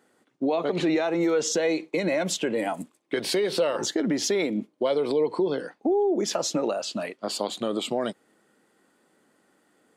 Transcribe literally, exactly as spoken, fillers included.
Welcome Thanks. to Yachting U S A in Amsterdam. Good to see you, sir. It's good to be seen. Weather's a little cool here. Ooh, we saw snow last night. I saw snow this morning.